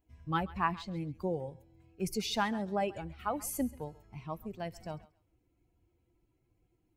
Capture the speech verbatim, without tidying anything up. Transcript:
My passion and goal is to shine a light on how simple a healthy lifestyle